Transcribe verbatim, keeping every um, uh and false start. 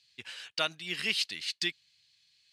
Dann die richtig dick